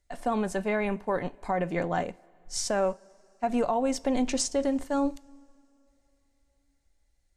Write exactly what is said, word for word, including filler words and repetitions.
Film is a very important part of your life. So, have you always been interested in film?